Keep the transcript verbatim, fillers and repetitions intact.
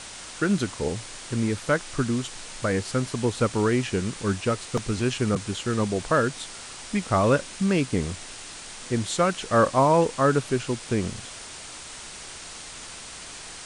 extrinsical in the effect produced by a sensible separation or juxtaposition of discernible parts, we call it making. And such are all artificial things.